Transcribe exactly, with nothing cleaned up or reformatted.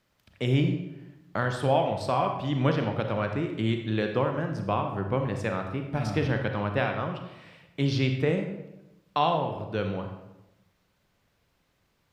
Et un soir, on sort, puis moi, j'ai mon coton watté et le doorman du bar veut pas me laisser rentrer parce ah. que j'ai un coton watté orange. Et j'étais hors de moi.